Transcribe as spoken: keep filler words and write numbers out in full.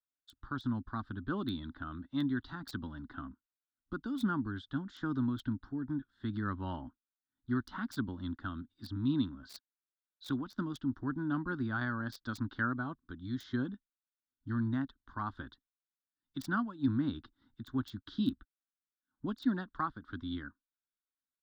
personal profitability income, and your taxable income. But those numbers don't show the most important figure of all. Your taxable income is meaningless. So what's the most important number the I R S doesn't care about, but you should? Your net profit. It's not what you make, it's what you keep. What's your net profit for the year?